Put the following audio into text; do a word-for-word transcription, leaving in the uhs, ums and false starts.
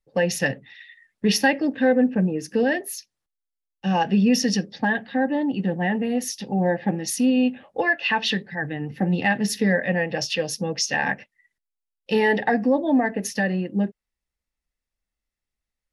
place it. Recycled carbon from used goods, uh, the usage of plant carbon, either land-based or from the sea, or captured carbon from the atmosphere and our industrial smokestack. And our global market study looked